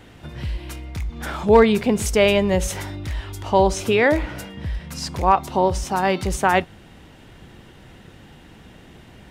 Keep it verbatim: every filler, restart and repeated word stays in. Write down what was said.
Or you can stay in this pulse here. Squat, pulse, side to side.